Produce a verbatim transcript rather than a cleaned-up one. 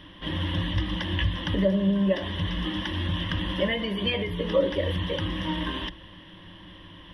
Udah meninggal. Karena di sini ada simbol Justin.